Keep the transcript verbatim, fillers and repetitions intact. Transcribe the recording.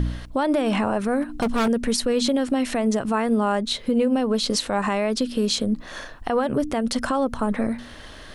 One day, however, upon the persuasion of my friends at Vine Lodge, who knew my wishes for a higher education, I went with them to call upon her.